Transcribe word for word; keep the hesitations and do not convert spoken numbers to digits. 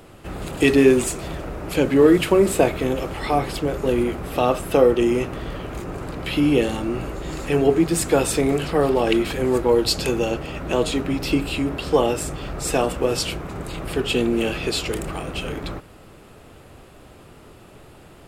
It is February twenty-second, approximately five thirty p.m., and we'll be discussing her life in regards to the L G B T Q plus Southwest Virginia History Project.